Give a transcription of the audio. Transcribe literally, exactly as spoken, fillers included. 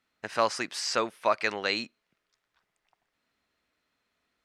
I fell asleep so fucking late.